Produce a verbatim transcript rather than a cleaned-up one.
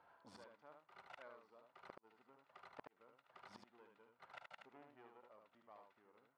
Zeta, Elsa, Elizabeth, Eva, Sieglinde, Brunhilde of die Walküre,